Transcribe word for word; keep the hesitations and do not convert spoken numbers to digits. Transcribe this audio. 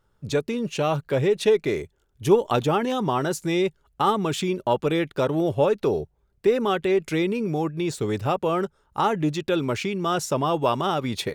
જતીન શાહ કહે છે કે, જો અજાણ્યા માણસને, આ મશીન ઓપરેટ કરવું હોય તો, તે માટે ટ્રેનિંગ મોડની સુવિધા પણ, આ ડિજીટલ મશીનમાં સમાવવામાં આવી છે.